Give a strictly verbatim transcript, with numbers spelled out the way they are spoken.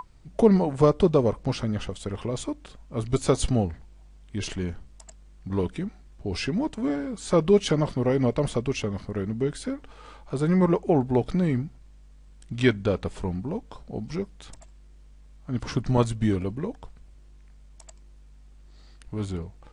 ואותו דבר, כמו שאני עכשיו צריך לעשות, אז בצד שמאל יש לי בלוקים, פה שמות ושדות שאנחנו ראינו, אותם שדות שאנחנו ראינו באקסל. אז אני אומר לו all block name, get data from block, object. אני פשוט מצביע לבלוק. וזהו.